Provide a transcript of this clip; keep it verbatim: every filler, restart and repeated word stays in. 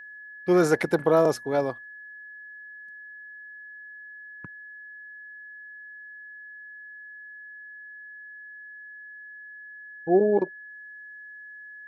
¿Tú desde qué temporada has jugado? Uh,